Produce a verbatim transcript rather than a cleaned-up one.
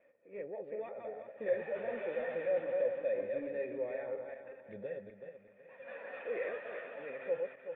Yeah, what, so I, I, you know, it's one thing I've heard myself say, do you know who I am? Good day, good day. Oh, yeah. I mean, of course.